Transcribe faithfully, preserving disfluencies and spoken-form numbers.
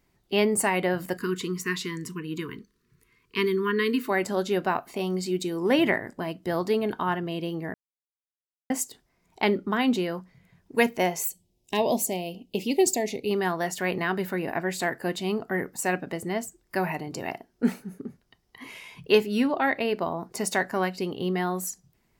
inside of the coaching sessions. What are you doing? And in one ninety-four, I told you about things you do later, like building and automating your list. And mind you, with this, I will say, if you can start your email list right now before you ever start coaching or set up a business, go ahead and do it. If you are able to start collecting emails